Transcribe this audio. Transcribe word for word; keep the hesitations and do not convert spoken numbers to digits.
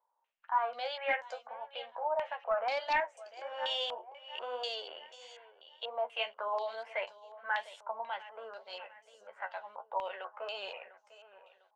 Ahí me divierto con pinturas, acuarelas y, y, y me siento, no sé, más como más libre, me saca como todo lo que